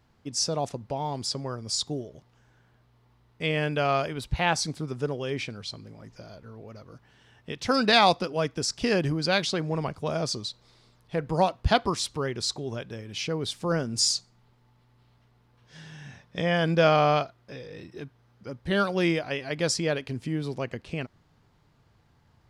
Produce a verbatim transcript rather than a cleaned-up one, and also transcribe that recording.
he'd set off a bomb somewhere in the school. And uh, it was passing through the ventilation or something like that or whatever. It turned out that like this kid who was actually in one of my classes had brought pepper spray to school that day to show his friends. And uh, it, apparently, I, I guess he had it confused with like a can of